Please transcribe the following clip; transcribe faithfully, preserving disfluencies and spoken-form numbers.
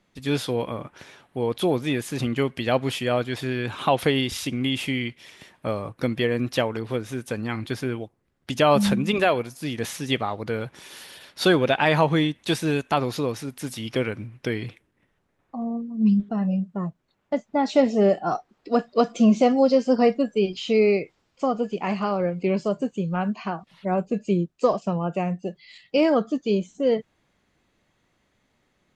也就是说，呃，我做我自己的事情就比较不需要就是耗费心力去呃跟别人交流或者是怎样，就是我比较沉浸嗯在我的自己的世界吧。我的，所以我的爱好会就是大多数都是自己一个人。对。哦，明白明白。那那确实，呃，我我挺羡慕，就是会自己去做自己爱好的人，比如说自己慢跑，然后自己做什么这样子。因为我自己是